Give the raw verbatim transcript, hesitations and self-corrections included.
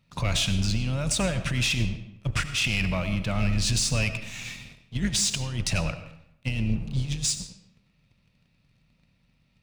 questions. You know, that's what I appreciate appreciate about you, Donnie, is just like, you're a storyteller, and you just